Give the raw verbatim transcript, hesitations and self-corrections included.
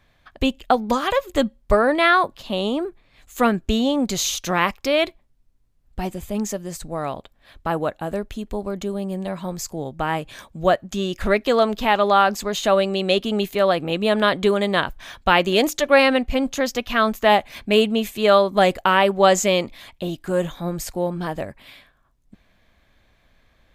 Be- a lot of the burnout came from being distracted by the things of this world, by what other people were doing in their homeschool, by what the curriculum catalogs were showing me, making me feel like maybe I'm not doing enough, by the Instagram and Pinterest accounts that made me feel like I wasn't a good homeschool mother.